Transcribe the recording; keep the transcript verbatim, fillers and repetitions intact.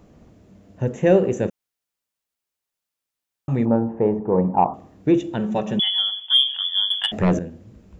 Her tail is a woman's face growing up, which unfortunately at present.